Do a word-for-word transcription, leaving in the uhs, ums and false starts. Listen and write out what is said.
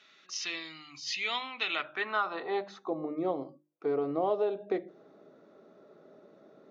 Exención de la pena de excomunión, pero no del pecado.